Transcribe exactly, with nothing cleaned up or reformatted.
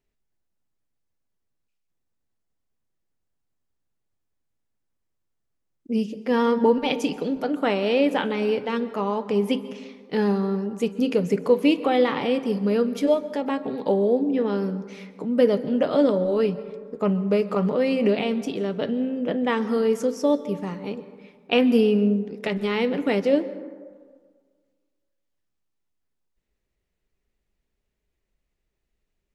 Thì ờ, bố mẹ chị cũng vẫn khỏe, dạo này đang có cái dịch ờ, dịch như kiểu dịch Covid quay lại ấy, thì mấy hôm trước các bác cũng ốm nhưng mà cũng bây giờ cũng đỡ rồi. Còn bây còn mỗi đứa em chị là vẫn vẫn đang hơi sốt sốt thì phải. Em thì cả nhà em vẫn khỏe chứ?